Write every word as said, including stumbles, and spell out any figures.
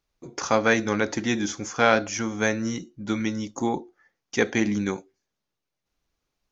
travaille dans l'atelier de son frère Giovanni Domenico Capellino.